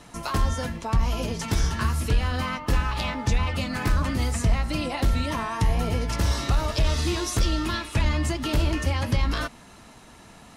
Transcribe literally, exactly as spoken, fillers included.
falls apart. I feel like I am dragging around this heavy, heavy heart. Oh, if you see my friends again, tell them I'm